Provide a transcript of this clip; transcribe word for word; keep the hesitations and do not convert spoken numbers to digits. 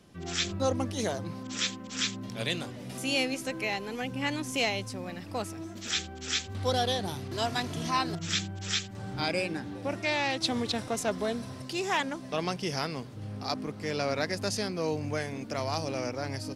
Norman Quijano. Arena. Sí, he visto que Norman Quijano sí ha hecho buenas cosas. Por Arena. Norman Quijano. Arena. Porque ha hecho muchas cosas buenas. Quijano. Norman Quijano. Ah, porque la verdad que está haciendo un buen trabajo, la verdad, en esto.